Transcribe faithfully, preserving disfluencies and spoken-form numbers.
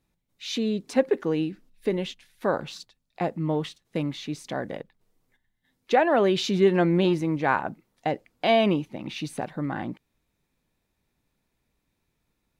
She typically finished first at most things she started. Generally, she did an amazing job at anything she set her mind.